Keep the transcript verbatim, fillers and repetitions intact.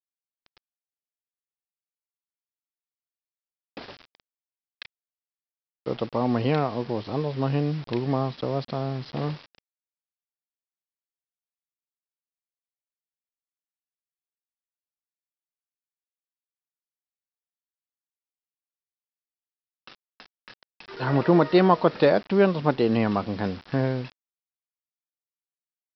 So, da bauen wir hier irgendwo was anderes mal hin. Guck mal, so was da ist. So. Ja, wir tun mit dem mal kurz der Erdtüren, dass man den hier machen kann.